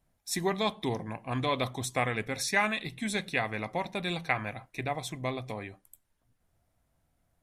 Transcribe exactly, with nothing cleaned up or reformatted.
Si guardò attorno, andò ad accostare le persiane e chiuse a chiave la porta della camera, che dava sul ballatoio.